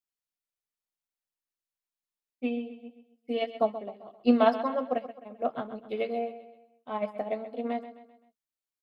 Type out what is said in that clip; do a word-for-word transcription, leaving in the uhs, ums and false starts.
Sí, sí es complejo. Y más cuando, por ejemplo, a mí yo llegué a estar en un trimestre